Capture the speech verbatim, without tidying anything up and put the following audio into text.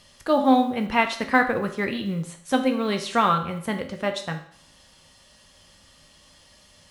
Go home and patch the carpet with your Eatons, something really strong, and send it to fetch them.